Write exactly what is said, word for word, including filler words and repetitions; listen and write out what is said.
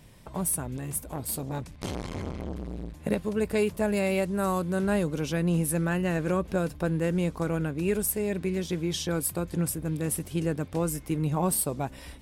osamnaest osoba. Republika Italija je jedna od najugroženijih zemalja Evrope od pandemije koronavirusa jer bilježi više od sto sedamdeset hiljada pozitivnih osoba